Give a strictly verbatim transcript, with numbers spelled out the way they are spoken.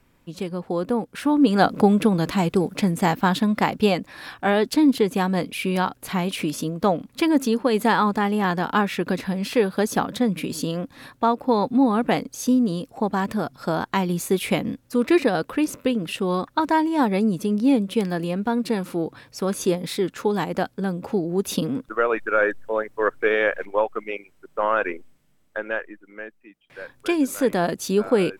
这个活动说明了公众的态度正在发生改变，而政治家们需要采取行动。这个集会在澳大利亚的二十个城市和小镇举行，包括墨尔本、悉尼、霍巴特和爱丽丝泉。组织者 Chris Bing 说，澳大利亚人已经厌倦了联邦政府所显示出来的冷酷无情。The rally today is calling for a fair and welcoming society.这一次的集会